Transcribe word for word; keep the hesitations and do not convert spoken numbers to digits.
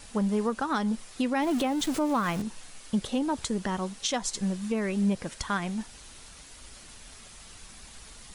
When they were gone, he ran again to the line, and came up to the battle just in the very nick of time.